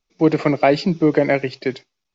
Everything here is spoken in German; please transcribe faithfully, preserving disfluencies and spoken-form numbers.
wurde von reichen Bürgern errichtet.